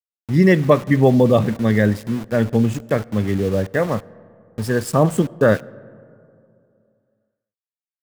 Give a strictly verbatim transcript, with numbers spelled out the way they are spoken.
Yine bak bir bomba daha aklıma geldi. Şimdi yani konuştukça aklıma geliyor belki ama mesela Samsung'da